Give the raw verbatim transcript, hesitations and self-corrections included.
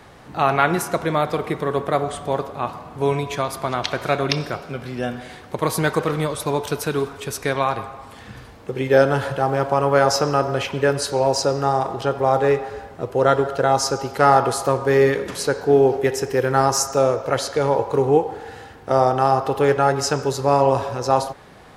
A náměstka primátorky pro dopravu, sport a volný čas pana Petra Dolínka. Dobrý den. Poprosím jako prvního o slovo předsedu české vlády. Dobrý den, dámy a pánové, já jsem na dnešní den svolal jsem na úřad vlády poradu, která se týká dostavby úseku pět set jedenáct Pražského okruhu. Na toto jednání jsem pozval zástupce